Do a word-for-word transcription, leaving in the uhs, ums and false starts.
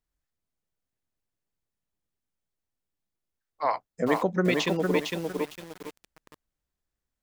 Ó, eu me comprometi no grupo.